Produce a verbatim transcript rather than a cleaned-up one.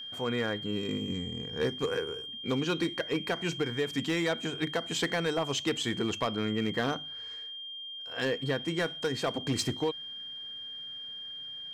Φωνία ε, ε, νομίζω ότι κάποιος μπερδεύτηκε ή κάποιος, κάποιος έκανε λάθος σκέψη, τέλος πάντων, γενικά, ε, γιατί για τις αποκλειστικό